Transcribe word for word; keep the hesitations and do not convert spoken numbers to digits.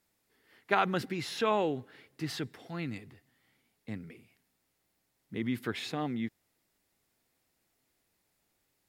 God must be so disappointed in me. Maybe for some, you